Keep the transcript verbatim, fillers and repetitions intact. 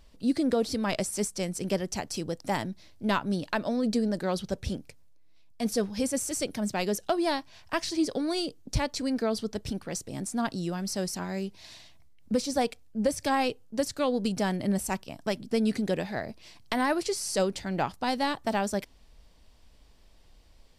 You can go to my assistants and get a tattoo with them, not me. I'm only doing the girls with the pink. And so his assistant comes by and goes, oh yeah, actually he's only tattooing girls with the pink wristbands, not you. I'm so sorry. But she's like, this guy, this girl will be done in a second. Like, then you can go to her. And I was just so turned off by that, that I was like,